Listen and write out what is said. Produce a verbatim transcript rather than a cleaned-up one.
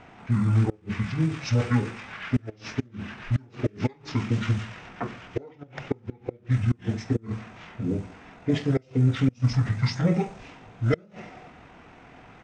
переименовал магазин, смотрел, что у нас строй не расползается, это очень важно, когда толки держат строй. Вот. То, что у нас получилось не суть строго, но